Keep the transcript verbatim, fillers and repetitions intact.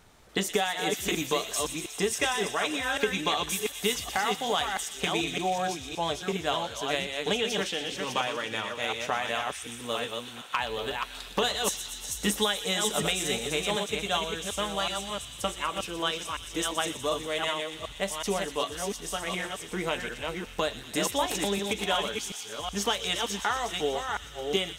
This guy is fifty bucks. This guy right here, fifty bucks. This powerful lights can be yours for only fifty dollars, okay? Link in the description if you want to buy it right now, okay? Try it out. You love it. I love it. But this light is amazing, okay? It's only fifty dollars. Some lights, some aperture lights, this light above you right now, that's two hundred bucks. This light right here, three hundred. But this light is only fifty dollars. This light is powerful than